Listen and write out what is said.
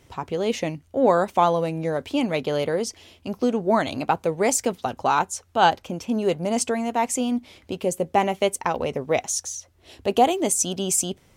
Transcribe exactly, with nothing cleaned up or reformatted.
population, or, following European regulators, include a warning about the risk of blood clots, but continue administering the vaccine because the benefits outweigh the risks. But getting the C D C